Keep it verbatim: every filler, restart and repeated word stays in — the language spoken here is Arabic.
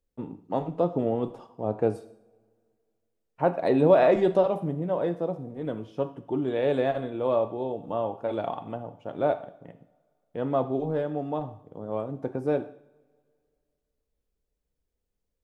مامتك ومامتها وهكذا. حتى اللي هو اي طرف من هنا واي طرف من هنا، مش شرط كل العيله يعني، اللي هو ابوه وامها وخالها وعمها ومش عارف- لا يعني، يا اما ابوها يا اما امها، وانت كذلك.